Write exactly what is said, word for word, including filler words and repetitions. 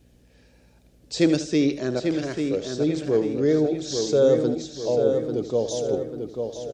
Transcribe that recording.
Timothy and Epaphras, these were real servants of the gospel.